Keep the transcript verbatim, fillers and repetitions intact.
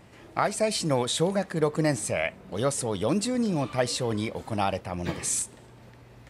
愛西市の小学ろくねん生およそよんじゅうにんを対象に行われたものです。